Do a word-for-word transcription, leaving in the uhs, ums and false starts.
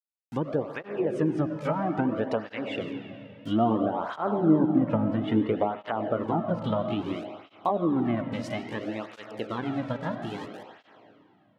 but the very essence of triumph and determination. लौला हाल ही में अपने transition के बाद काम पर वापस लौटी है और उन्होंने अपने सहकर्मियों को इसके बारे में बता दिया।